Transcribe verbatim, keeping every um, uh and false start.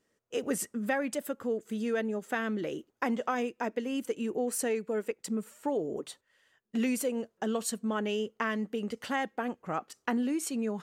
it was very difficult for you and your family. And I, I believe that you also were a victim of fraud, losing a lot of money and being declared bankrupt and losing your